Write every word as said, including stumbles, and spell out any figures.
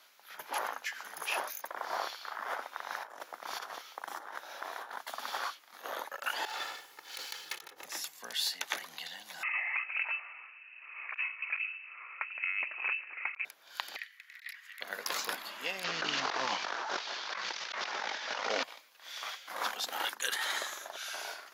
Let's first see if I can get in there. I heard a click. Yay! Oh. Oh. That was not good.